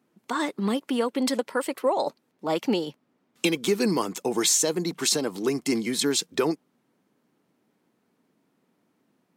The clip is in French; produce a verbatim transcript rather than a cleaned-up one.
but might be open to the perfect role, like me. In a given month, over seventy percent of LinkedIn users don't